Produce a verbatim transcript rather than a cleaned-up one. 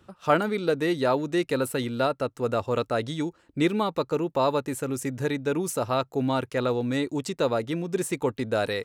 ಹಣವಿಲ್ಲದೆ ಯಾವುದೇ ಕೆಲಸ ಇಲ್ಲ ತತ್ವದ ಹೊರತಾಗಿಯೂ, ನಿರ್ಮಾಪಕರು ಪಾವತಿಸಲು ಸಿದ್ಧರಿದ್ದರೂ ಸಹ ಕುಮಾರ್ ಕೆಲವೊಮ್ಮೆ ಉಚಿತವಾಗಿ ಮುದ್ರಿಸಿಕೊಟ್ಟಿದ್ದಾರೆ.